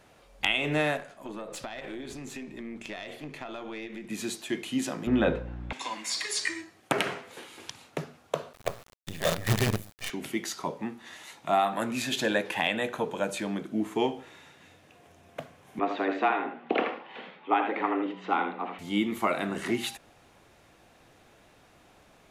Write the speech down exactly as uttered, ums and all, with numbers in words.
Eine oder zwei Ösen sind im gleichen Colorway wie dieses Türkis am Inlet. Ich werde den Schuh fix koppen. Ähm, an dieser Stelle keine Kooperation mit U F O. Was soll ich sagen? Leute, kann man nichts sagen. Auf jeden Fall ein richtig